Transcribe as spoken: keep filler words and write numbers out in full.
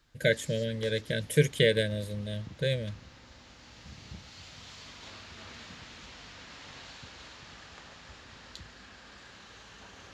Kaçmaman gereken Türkiye'de en azından, değil mi?